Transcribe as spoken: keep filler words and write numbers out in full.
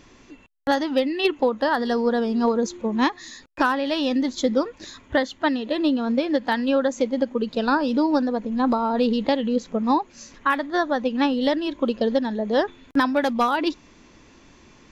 அதாவது வெந்நீர் போட்டு அதில் ஊற வைங்க ஒரு ஸ்பூனை. காலையில் எழுந்திரிச்சதும் ப்ரெஷ் பண்ணிவிட்டு நீங்கள் வந்து இந்த தண்ணியோட சேர்த்து இதை குடிக்கலாம். இதுவும் வந்து பார்த்திங்கன்னா பாடி ஹீட்டை ரிடியூஸ் பண்ணும். அடுத்தது பார்த்திங்கன்னா இளநீர் குடிக்கிறது நல்லது. நம்மளோட பாடி